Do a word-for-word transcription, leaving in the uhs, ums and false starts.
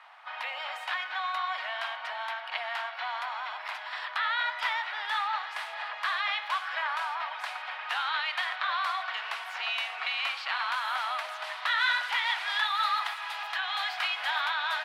Bis ein neuer Tag erwacht, atemlos, einfach raus, deine Augen ziehen mich aus, atemlos durch die Nacht.